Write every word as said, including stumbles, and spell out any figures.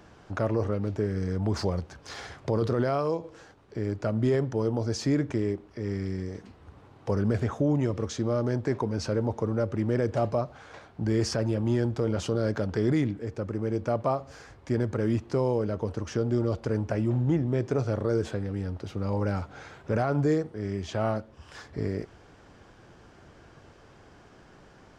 Carlos realmente muy fuerte. Por otro lado, eh, también podemos decir que eh, por el mes de junio aproximadamente comenzaremos con una primera etapa de saneamiento en la zona de Cantegril. Esta primera etapa tiene previsto la construcción de unos treinta y un mil metros de red de saneamiento. Es una obra grande, eh, ya... Eh,